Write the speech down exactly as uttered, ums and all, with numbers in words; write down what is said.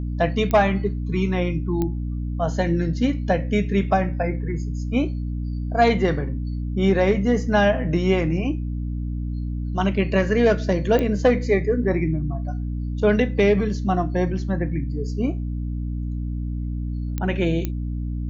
Thirty point three nine two percent నుంచి thirty three point five three సిక్స్కి rise చేయబడింది. ఈ రైజ్ చేసిన డిఏని మనకి ట్రెజరీ వెబ్సైట్లో ఇన్సైట్ చేయడం జరిగిందనమాట. చూడండి, పే బిల్స్, మనం పే బిల్స్ మీద క్లిక్ చేసి మనకి